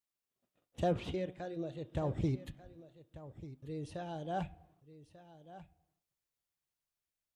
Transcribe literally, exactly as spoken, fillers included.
تفسير كلمة التوحيد. رسالة